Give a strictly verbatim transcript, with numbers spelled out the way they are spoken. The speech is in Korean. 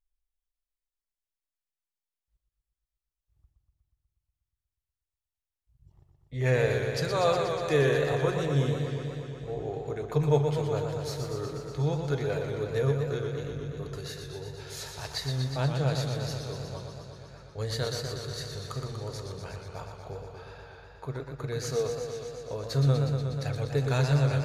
예, 제가 어릴 때 아버님이 뭐 우리 건복주 같은 술을 두 엎드리가 아니고 네 엎드리로 드시고 아침 반주하시면서도 막 원샷으로 드시는 그런 모습을 많이 봤고 그래, 그래서 어, 저는 잘못된 가정을